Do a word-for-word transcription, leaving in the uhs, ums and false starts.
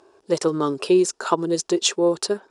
Little monkeys, common as ditch water.